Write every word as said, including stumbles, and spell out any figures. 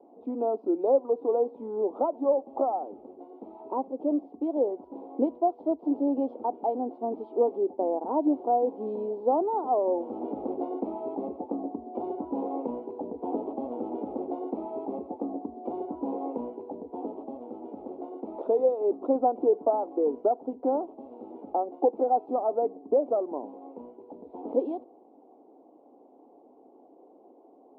Tuna se lève le soleil sur Radio Frei. African Spirit. Mittwochs vierzehntägig ab einundzwanzig Uhr geht bei Radio Frei die Sonne auf. Créé et présenté par des Africains en coopération avec des Allemands. Kreiert